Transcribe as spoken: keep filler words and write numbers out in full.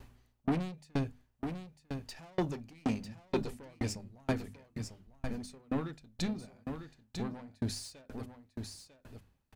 We need to we need to tell the gate that the frog is alive again. Is alive. And so in order to do that, in order to do we're going to set we're going to set the